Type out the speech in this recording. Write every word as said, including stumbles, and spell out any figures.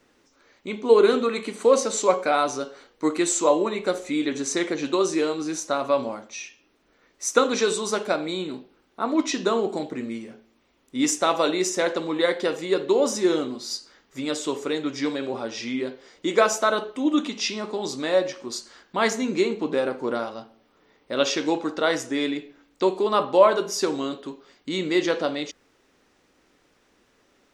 implorando-lhe que fosse à sua casa, porque sua única filha, de cerca de doze anos, estava à morte. Estando Jesus a caminho, a multidão o comprimia. E estava ali certa mulher que havia doze anos vinha sofrendo de uma hemorragia e gastara tudo o que tinha com os médicos, mas ninguém pudera curá-la. Ela chegou por trás dele, tocou na borda de seu manto e imediatamente